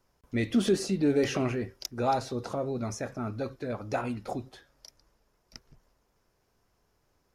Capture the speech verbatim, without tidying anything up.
Mais tout ceci devait changer, grâce aux travaux d'un certain docteur Daryl Truth.